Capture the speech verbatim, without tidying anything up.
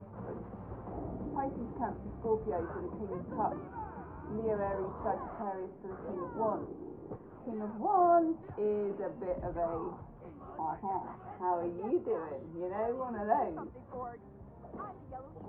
Pisces, Cancer, Scorpio for the King of Cups. Leo, Aries, Sagittarius for the King of Wands. King of Wands is a bit of a, uh-huh, how are you doing? You know, one of those.